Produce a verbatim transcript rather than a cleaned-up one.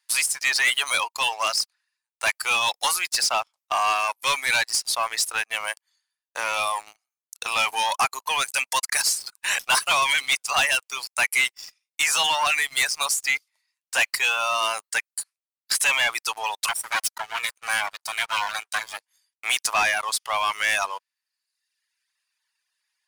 zistíte, že ideme okolo vás, tak uh, ozvite sa a veľmi radi sa s vami stretneme, um, lebo akokoľvek ten podcast nahrávame my dvaja tu v takej izolovanej miestnosti, tak, uh, tak chceme, aby to bolo trochu viac komunitné, aby to nebolo len tak, že my dvaja rozprávame, ale